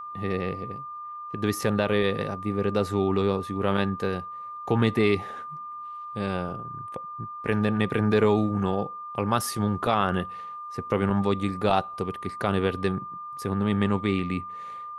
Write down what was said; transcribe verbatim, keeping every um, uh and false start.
E se dovessi andare a vivere da solo, io sicuramente come te eh, fa- prende- ne prenderò uno, al massimo un cane, se proprio non voglio il gatto, perché il cane perde, secondo me, meno peli.